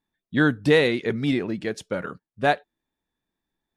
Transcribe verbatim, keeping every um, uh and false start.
your day immediately gets better. That